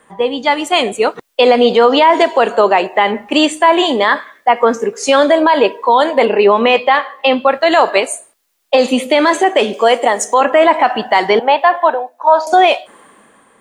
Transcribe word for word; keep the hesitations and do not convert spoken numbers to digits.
de Villavicencio, el anillo vial de Puerto Gaitán Cristalina, la construcción del malecón del río Meta en Puerto López, el sistema estratégico de transporte de la capital del Meta por un costo de